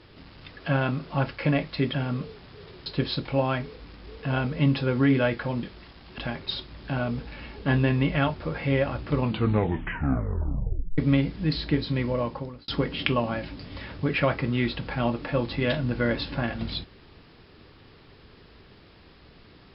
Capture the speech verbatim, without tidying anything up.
um, I've connected um, positive supply um, into the relay contacts, um, and then the output here I put onto another tool. Give me, this gives me what I'll call a switched live, which I can use to power the Peltier and the various fans.